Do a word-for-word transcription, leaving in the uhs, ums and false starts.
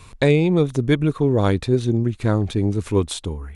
Aim of the biblical writers in recounting the flood story.